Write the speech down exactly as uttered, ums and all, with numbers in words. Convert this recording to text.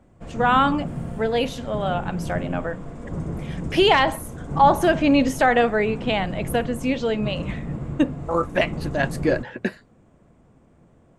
Strong relational, uh, I'm starting over. P S Also, if you need to start over, you can, except it's usually me. Perfect, that's good.